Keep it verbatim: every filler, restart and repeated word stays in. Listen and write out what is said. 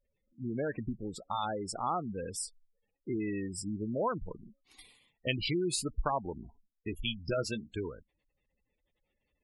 the American people's eyes on this is even more important. And here's the problem. If he doesn't do it,